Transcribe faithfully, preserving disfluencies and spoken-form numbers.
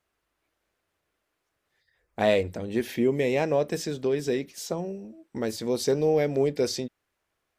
É, então de filme aí anota esses dois aí que são. Mas se você não é muito assim.